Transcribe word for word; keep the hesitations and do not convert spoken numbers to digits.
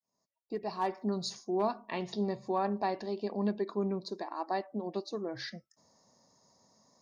Wir behalten uns vor, einzelne Forenbeiträge ohne Begründung zu bearbeiten oder zu löschen.